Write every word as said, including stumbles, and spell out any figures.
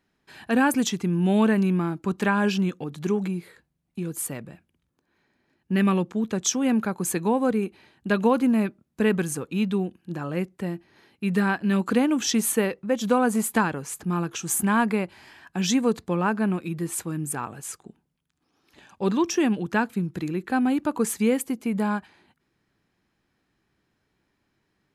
različitim moranjima, potražnji od drugih i od sebe. Nemalo puta čujem kako se govori da godine prebrzo idu, da lete i da, ne okrenuvši se, već dolazi starost, malakšu snage, a život polagano ide svojem zalasku. Odlučujem u takvim prilikama ipak osvijestiti da